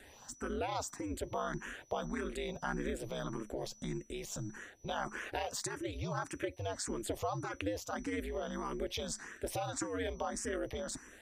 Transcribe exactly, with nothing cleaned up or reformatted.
It's The Last Thing to Burn by Will Dean, and it is available, of course, in Eason. Now, uh, Stephanie, you have to pick the next one. So from that list I gave you earlier on, which is The Sanatorium by Sarah Pearse,